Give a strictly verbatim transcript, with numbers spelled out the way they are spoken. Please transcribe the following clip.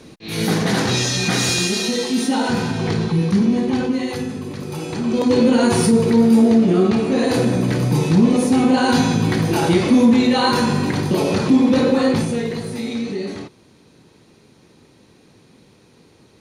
Quizá que tú me también, dando mi brazo como una mujer, como lo sabrá, nadie cubrirá toda tu vergüenza y